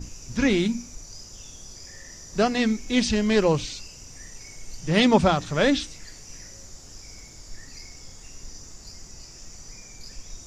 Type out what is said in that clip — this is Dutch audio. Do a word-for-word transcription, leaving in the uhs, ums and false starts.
drie, dan is inmiddels de hemelvaart geweest.